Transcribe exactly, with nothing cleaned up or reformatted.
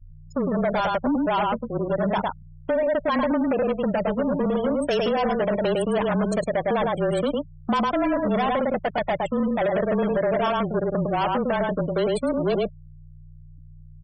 இந்த காலத்தும் ராகு கூறியிருந்தார். இதற்கு கண்டனம் தெரிவித்ததையும் தில்லியில் செய்தியாளர்களிடம் பேசிய அமைச்சர் பிரகலாத் ஜோஷி, மக்களால் நிராகரிக்கப்பட்ட கட்சியின் தலைவர்களில் ஒருவராக இருக்கும் ராகுல் காந்தியின் பேச்சு